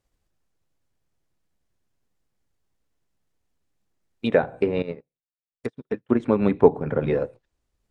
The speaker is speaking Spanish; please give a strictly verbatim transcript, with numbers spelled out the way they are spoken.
Mira, eh, es- el turismo es muy poco en realidad.